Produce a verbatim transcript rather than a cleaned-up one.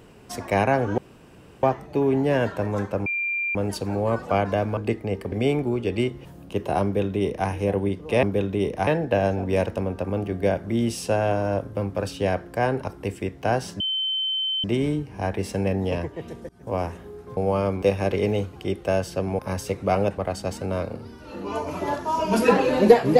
Sekarang waktunya teman-teman semua pada mudik nih ke minggu, jadi kita ambil di akhir weekend, ambil di weekend dan biar teman-teman juga bisa mempersiapkan aktivitas di hari Seninnya. Wah, semua hari ini kita semua asik banget, merasa senang.